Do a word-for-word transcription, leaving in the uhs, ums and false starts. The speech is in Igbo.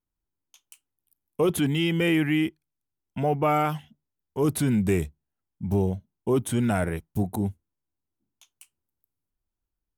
Otu n'ime iri mụbaa otu nde bụ otu narị puku.